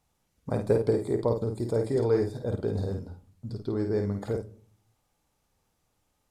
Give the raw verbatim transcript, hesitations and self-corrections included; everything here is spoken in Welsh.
Mae'n debyg eu bod nhw gyda'i gilydd erbyn hyn, ond dydw i ddim yn credu.